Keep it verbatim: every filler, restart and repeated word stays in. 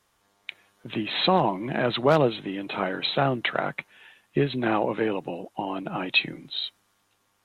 The song, as well as the entire soundtrack, is now available on iTunes.